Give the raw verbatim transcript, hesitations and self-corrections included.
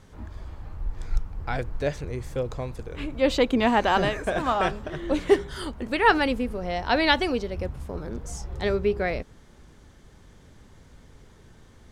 I definitely feel confident. You're shaking your head, Alex. Come on. We don't have many people here. I mean, I think we did a good performance, and it would be great.